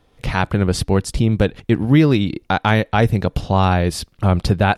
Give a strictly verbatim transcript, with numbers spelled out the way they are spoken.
captain of a sports team, but it really, I, I think, applies um, to that